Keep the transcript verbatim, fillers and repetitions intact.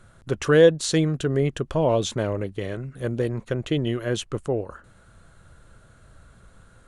The tread seemed to me to pause now and again, and then continue as before.